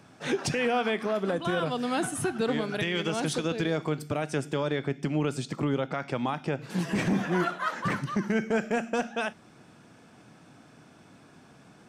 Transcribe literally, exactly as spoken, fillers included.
Čia jo veikla, blėt, yra. Nu, mes susidirbam. Deividas kažkada turėjo konspiracijos teoriją, kad Timūras iš tikrųjų yra kakė makė.